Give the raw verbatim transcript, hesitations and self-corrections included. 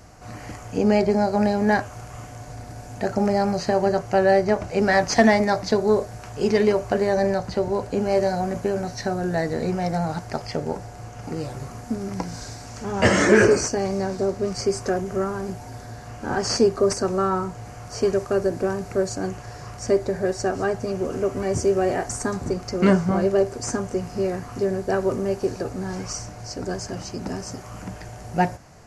имаилингакорниуна такумиарнерсаугалерпалаажоқ имаат санаиннартугу илалиорпалиагиннартугу имаилингакорни пиунертаугаллаажо имаилингақаттартугу уяли. Uh, this is saying uh, that when she started drawing, uh, she goes along. She looked at the drawing person, said to herself, I think it would look nice if I add something to it, uh-huh. or if I put something here. You know, that would make it look nice. So that's how she does it. But